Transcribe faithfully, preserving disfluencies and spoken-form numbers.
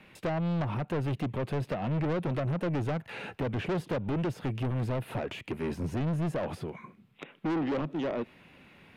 Potsdam hat er sich die Proteste angehört und dann hat er gesagt, der Beschluss der Bundesregierung sei falsch gewesen. Sehen Sie es auch so? Nun, wir hatten ja als